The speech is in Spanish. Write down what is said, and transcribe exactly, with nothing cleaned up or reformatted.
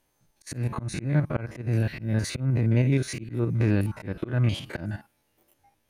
Se le considera parte de la generación de medio siglo de la literatura mexicana.